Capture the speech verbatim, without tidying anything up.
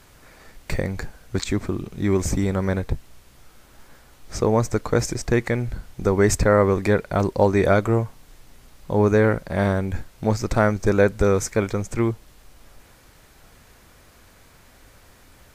king, which you will, you will see in a minute. So once the quest is taken, the Waste Terra will get all, all the aggro over there, and most of the times they let the skeletons through.